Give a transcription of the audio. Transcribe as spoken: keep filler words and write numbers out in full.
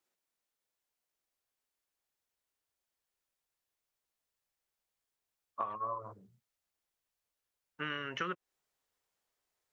哦。嗯，就是